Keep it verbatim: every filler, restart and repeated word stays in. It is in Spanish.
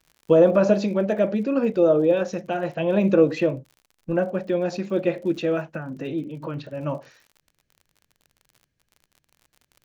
Pueden pasar cincuenta capítulos y todavía se están, están en la introducción. Una cuestión así fue que escuché bastante y, y cónchale, no.